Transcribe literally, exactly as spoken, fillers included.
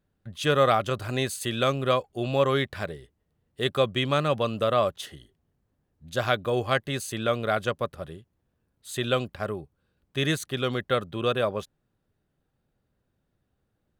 ରାଜ୍ୟର ରାଜଧାନୀ ଶିଲଂର ଉମରୋଇଠାରେ ଏକ ବିମାନ ବନ୍ଦର ଅଛି, ଯାହା ଗୌହାଟୀ-ଶିଲଂ ରାଜପଥରେ ଶିଲଂଠାରୁ ତିରିଶ କିଲୋମିଟର ଦୂରରେ ଅବସ୍ଥିତ ।